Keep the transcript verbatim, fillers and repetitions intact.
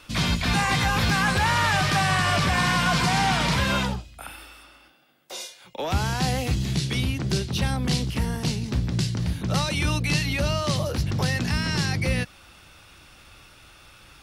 Why be the charming kind? Oh, you'll get yours when I get